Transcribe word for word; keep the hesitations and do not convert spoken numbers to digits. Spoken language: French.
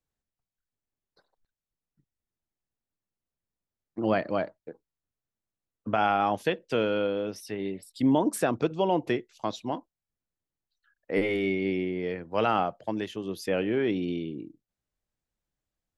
Ouais, ouais. Bah, en fait, euh, c'est ce qui me manque, c'est un peu de volonté, franchement. Et voilà, prendre les choses au sérieux et